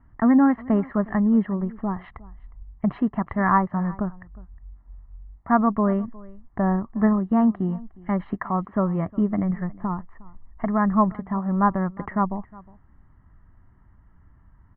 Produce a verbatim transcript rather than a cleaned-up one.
Eleanor's face was unusually flushed, and she kept her eyes on her book. Probably the little Yankee, as she called Sylvia even in her thoughts, had run home to tell her mother of the trouble.